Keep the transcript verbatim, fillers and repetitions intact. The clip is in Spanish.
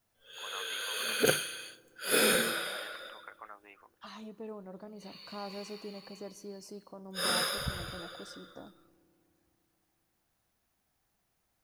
Con audífonos. Toca con audífonos. Ay, pero uno organizar casa, eso tiene que ser sí o sí con un bafle, con alguna cosita.